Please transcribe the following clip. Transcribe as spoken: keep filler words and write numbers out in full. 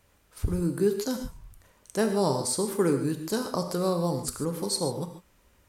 Flugute. Det var så flugute at det var vanskelig å få sove.